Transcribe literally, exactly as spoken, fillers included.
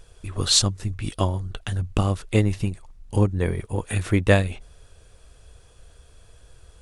It was something beyond and above anything ordinary or everyday.